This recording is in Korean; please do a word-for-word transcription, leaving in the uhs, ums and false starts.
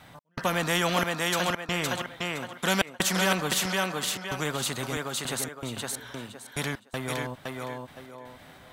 밤에 내 영혼을 내 영혼을 찾으니 그러면 준비한 것 준비한 것이 누구의 것이 되게 것이 됐으니 이를 하여